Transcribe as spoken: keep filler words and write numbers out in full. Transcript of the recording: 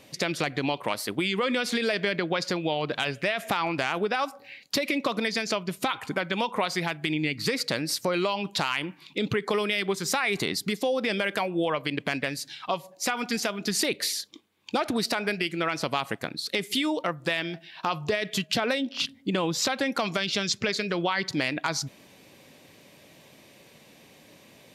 systems like democracy. We erroneously labeled the Western world as their founder without taking cognizance of the fact that democracy had been in existence for a long time in pre-colonial societies before the American War of Independence of seventeen seventy-six. Notwithstanding the ignorance of Africans, a few of them have dared to challenge, you know, certain conventions placing the white men as